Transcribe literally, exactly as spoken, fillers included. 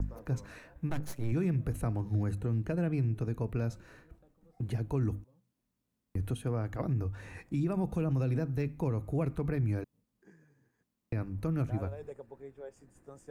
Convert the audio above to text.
Max, y hoy empezamos nuestro encadenamiento de coplas ya con los... Esto se va acabando. Y vamos con la modalidad de coros. Cuarto premio, el de Antonio Rivas.